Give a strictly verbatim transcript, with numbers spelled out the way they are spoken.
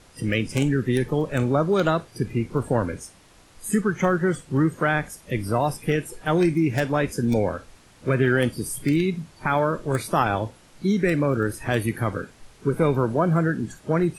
to maintain your vehicle and level it up to peak performance. Superchargers, roof racks, exhaust kits, L E D headlights, and more. Whether you're into speed, power, or style, eBay Motors has you covered. With over one hundred twenty